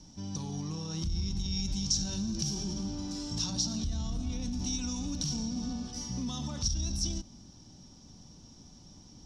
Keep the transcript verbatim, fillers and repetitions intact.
抖落一地的尘土，踏上遥远的路途，满怀痴情。